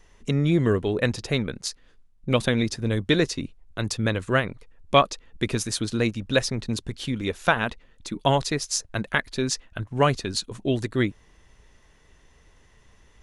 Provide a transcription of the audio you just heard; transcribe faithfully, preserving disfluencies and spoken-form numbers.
innumerable entertainments, not only to the nobility and to men of rank, but, because this was Lady Blessington's peculiar fad, to artists and actors and writers of all degree.